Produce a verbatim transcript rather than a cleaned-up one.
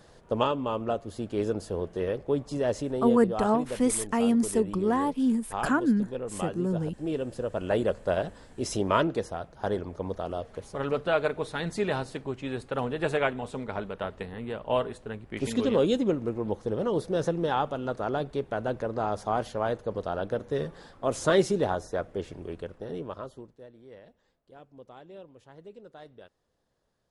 तमाम मामलात उसी के इज़्न से होते हैं, कोई चीज़ ऐसी नहीं है कि जो Adolphus, I am so glad he has come, said Lily. अपनी इल्म सिर्फ अल्लाह ही रखता है, इस ईमान के साथ हर इल्म का मुताला आप कर सकते हैं। और अलबत्ता अगर कोई साइंसी लिहाज से कोई चीज़ इस तरह हो जाए जैसे आज मौसम का हाल बताते हैं या और इस तरह की पेश उसकी तो नौइयत ही बिल्कुल मुख्तलिफ है ना। उसमें असल में आप अल्लाह ताला के पैदा करदा आसार शवाहिद का मुताला करते हैं और साइंसी लिहाज से आप पेशिन गोई करते हैं। वहाँ सूरत हाल ये है कि आप मुताले और मुशाहिदे के नताइज बयान